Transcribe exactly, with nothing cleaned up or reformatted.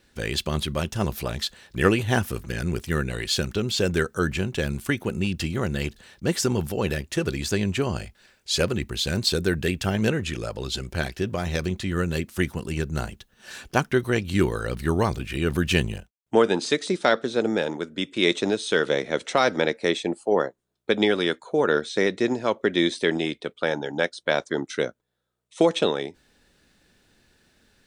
Sponsored by Teleflex. Nearly half of men with urinary symptoms said their urgent and frequent need to urinate makes them avoid activities they enjoy. seventy percent said their daytime energy level is impacted by having to urinate frequently at night. Doctor Greg Ewer of Urology of Virginia. More than sixty-five percent of men with B P H in this survey have tried medication for it, but nearly a quarter say it didn't help reduce their need to plan their next bathroom trip. Fortunately,